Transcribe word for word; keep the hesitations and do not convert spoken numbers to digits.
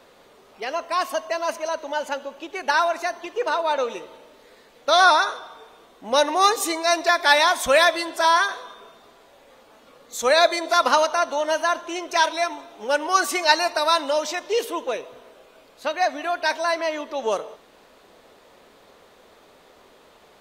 यानं का सत्यानाश केला तुम्हाला सांगतो. किती दहा वर्षात किती भाव वाढवले. तर मनमोहन सिंगांच्या काळात सोयाबीनचा सोयाबीनचा भाव होता दोन हजार तीन चारले. मनमोहन सिंग आले तेव्हा नऊशे तीस रुपये. सगळे व्हिडिओ टाकलाय मी युट्यूबवर.